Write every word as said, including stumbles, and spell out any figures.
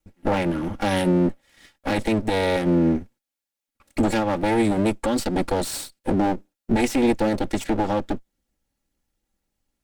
right now. And I think the um, we have a very unique concept because we're basically trying to teach people how to